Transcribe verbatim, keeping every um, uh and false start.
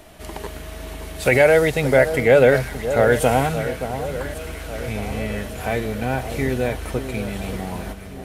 So I got everything back together. Car's on, and I do not hear that clicking anymore.